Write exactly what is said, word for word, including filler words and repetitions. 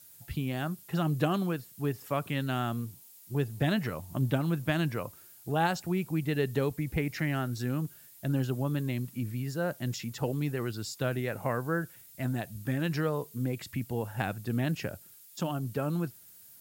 p m because I'm done with with fucking um with Benadryl. I'm done with Benadryl. Last week we did a dopey Patreon Zoom, and there's a woman named Evisa, and she told me there was a study at Harvard and that Benadryl makes people have dementia. So I'm done with